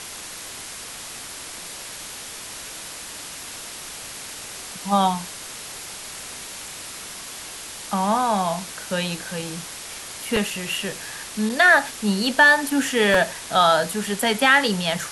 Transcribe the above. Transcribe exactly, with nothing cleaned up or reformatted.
哦哦，可以可以，确实是。嗯，那你一般就是呃，就是在家里面。